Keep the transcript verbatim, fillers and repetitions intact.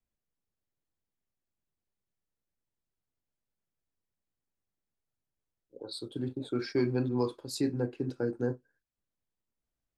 Das ist natürlich nicht so schön, wenn sowas passiert in der Kindheit, ne?